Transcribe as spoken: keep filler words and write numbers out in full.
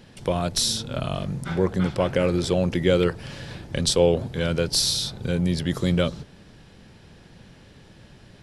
Spots, um, working the puck out of the zone together, and so yeah, that's that needs to be cleaned up.